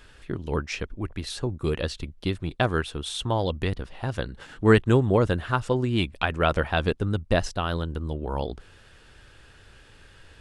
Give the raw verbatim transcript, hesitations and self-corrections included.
If your lordship would be so good as to give me ever so small a bit of heaven, were it no more than half a league, I'd rather have it than the best island in the world.